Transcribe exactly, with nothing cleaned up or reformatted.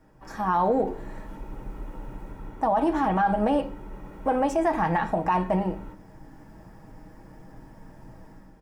เขาแต่ว่าที่ผ่านมามันไม่มันไม่ใช่สถานะของการเป็น